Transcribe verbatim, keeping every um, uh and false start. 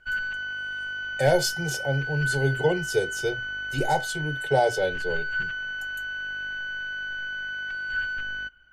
Erstens an unsere Grundsätze, die absolut klar sein sollten.